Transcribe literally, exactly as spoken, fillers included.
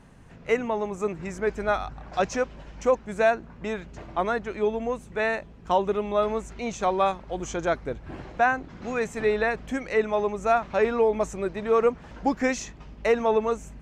Elmalı'mızın hizmetine açıp çok güzel bir ana yolumuz ve kaldırımlarımız inşallah oluşacaktır. Ben bu vesileyle tüm Elmalı'mıza hayırlı olmasını diliyorum. Bu kış Elmalı'mız